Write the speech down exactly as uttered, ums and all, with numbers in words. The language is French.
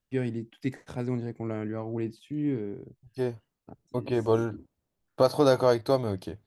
il est tout écrasé, on dirait qu'on l'a, lui a roulé dessus. euh. Ok, ok, C'est- bon, je- c'est- pas trop d'accord avec toi, mais ok.